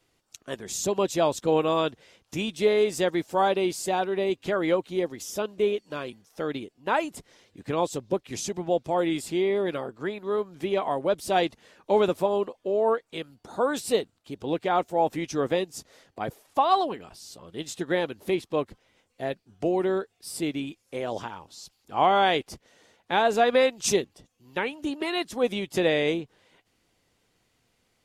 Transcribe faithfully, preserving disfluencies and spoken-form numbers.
And there's so much else going on. D Js every Friday, Saturday, karaoke every Sunday at nine thirty at night. You can also book your Super Bowl parties here in our green room via our website, over the phone, or in person. Keep a lookout for all future events by following us on Instagram and Facebook at Border City Ale House. All right. As I mentioned, ninety minutes with you today.